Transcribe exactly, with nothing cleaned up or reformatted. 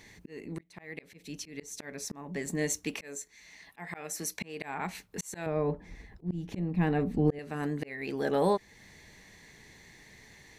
retired at fifty-two to start a small business because our house was paid off. So we can kind of live on very little.